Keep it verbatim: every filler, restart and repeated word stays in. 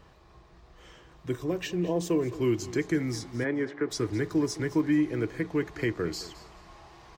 The collection also includes Dickens' manuscripts of Nicholas Nickleby and the Pickwick Papers.